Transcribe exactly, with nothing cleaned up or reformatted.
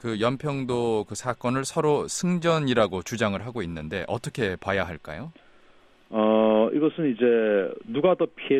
그 연평도 그 사건을 서로 승전이라고 주장을 하고 있는데 어떻게 봐야 할까요? 어, 이것은 이제 누가 더 피해